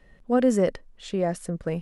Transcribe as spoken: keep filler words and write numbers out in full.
"What is it?" she asked simply.